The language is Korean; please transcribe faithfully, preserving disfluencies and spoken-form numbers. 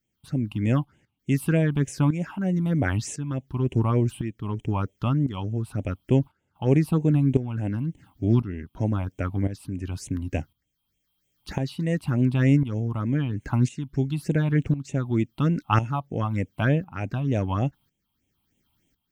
섬기며 이스라엘 백성이 하나님의 말씀 앞으로 돌아올 수 있도록 도왔던 여호사밧도 어리석은 행동을 하는 우를 범하였다고 말씀드렸습니다. 자신의 장자인 여호람을 당시 북이스라엘을 통치하고 있던 아합 왕의 딸 아달랴와